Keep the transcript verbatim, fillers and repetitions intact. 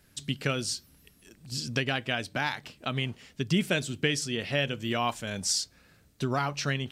because they got guys back. I mean, the defense was basically ahead of the offense throughout training